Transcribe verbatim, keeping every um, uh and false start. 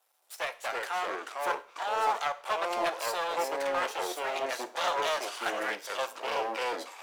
Stack dot com for all our public episodes, commercial free, as well as hundreds of